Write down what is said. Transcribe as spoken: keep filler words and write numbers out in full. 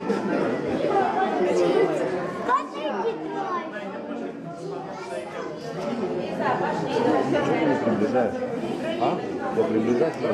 Приближаешь. А? Я приближаюсь.